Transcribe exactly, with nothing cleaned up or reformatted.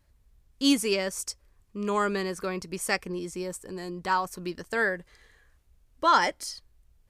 easiest. Norman is going to be second easiest, and then Dallas would be the third. But